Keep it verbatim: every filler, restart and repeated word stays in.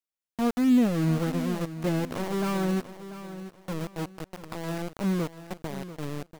Not knowing whether he was dead or alive, or if he could call and look about her.